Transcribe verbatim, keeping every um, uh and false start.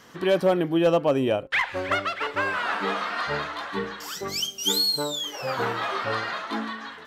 प्रिया थोड़ा नींबू ज्यादा पा दी यार।